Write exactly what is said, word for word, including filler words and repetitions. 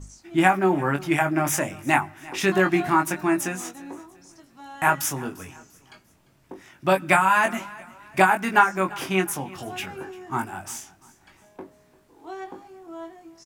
You have no worth, you have no say. Now, should there be consequences? Absolutely. But God, God did not go cancel culture on us.